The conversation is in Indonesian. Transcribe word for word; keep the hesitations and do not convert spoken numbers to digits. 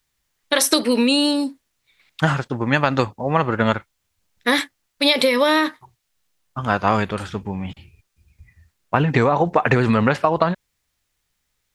Restu Bumi. Nah, Restu Bumi apa tuh? Aku malah baru denger. Hah? Punya Dewa. Ah, nggak tahu itu Restu Bumi. Paling Dewa aku Pak Dewa sembilan belas Pak aku tahu